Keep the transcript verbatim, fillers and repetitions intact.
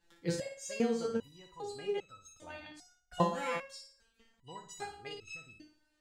is that sales of the vehicles made at those plants collapsed. Lordstown made Chevy